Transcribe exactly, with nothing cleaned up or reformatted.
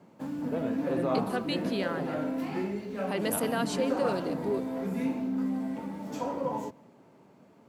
Değil mi? Eza e tabii ki yani. Hayır, mesela şey de öyle. Bu